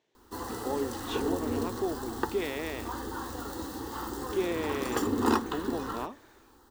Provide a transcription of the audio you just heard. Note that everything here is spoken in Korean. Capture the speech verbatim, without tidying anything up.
뭘 지원을 해갖고 뭐 이게 이게 좋은 건가?